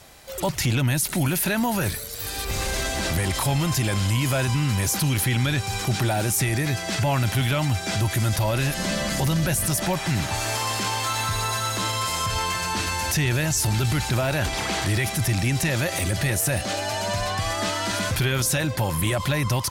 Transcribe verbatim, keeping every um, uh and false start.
og til og med spole fremover. Velkommen til en ny verden med storfilmer, populære serier, barneprogram, dokumentarer og den beste sporten. T V som det burde være, direkte til din T V eller P C. Prøv selv på viaplay punktum